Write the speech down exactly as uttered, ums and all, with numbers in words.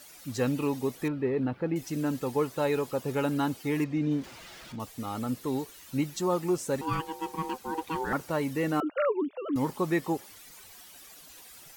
ಜನರು ಗೊತ್ತಿಲ್ಲದೆ ನಕಲಿ ಚಿನ್ನನ್ ತಗೊಳ್ತಾ ಇರೋ ಕಥೆಗಳನ್ನ ನಾನು ಕೇಳಿದ್ದೀನಿ. ಮತ್ ನಾನಂತೂ ನಿಜವಾಗ್ಲೂ ಸರಿ ಮಾಡ್ತಾ ಇದ್ದೇನಾ ನೋಡ್ಕೋಬೇಕು.